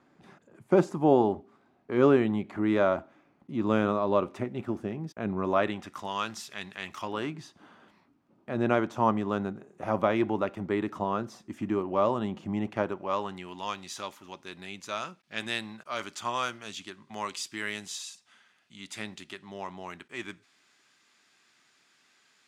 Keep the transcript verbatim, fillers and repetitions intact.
First of all, earlier in your career, you learn a lot of technical things and relating to clients and, and colleagues. And then over time, you learn that how valuable that can be to clients if you do it well and you communicate it well and you align yourself with what their needs are. And then over time, as you get more experience, you tend to get more and more into either